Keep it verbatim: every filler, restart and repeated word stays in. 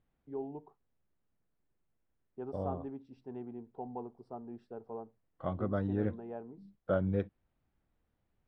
yolluk ya da Aa, sandviç işte ne bileyim ton balıklı sandviçler falan. kanka ben Deniz yerim. kenarında yer miyiz? Ben net